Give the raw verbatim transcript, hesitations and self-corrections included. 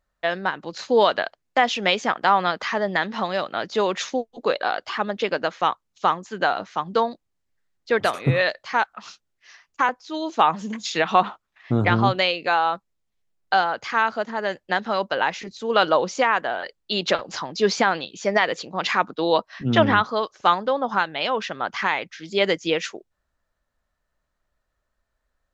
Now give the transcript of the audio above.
人蛮不错的，但是没想到呢，她的男朋友呢就出轨了他们这个的房房子的房东，就等于她她租房子的时候，然后嗯哼，那个呃，她和她的男朋友本来是租了楼下的一整层，就像你现在的情况差不多。正常嗯，和房东的话没有什么太直接的接触，